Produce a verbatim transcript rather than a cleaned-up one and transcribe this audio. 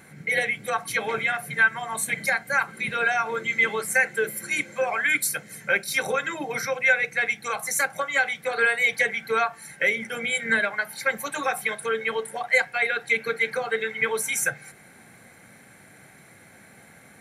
Et la victoire qui revient finalement dans ce Qatar Prix Dollar au numéro sept, Freeport Lux, euh, qui renoue aujourd'hui avec la victoire. C'est sa première victoire de l'année et quelle victoire. Et il domine, alors on affichera une photographie entre le numéro trois Air Pilot qui est côté corde et le numéro six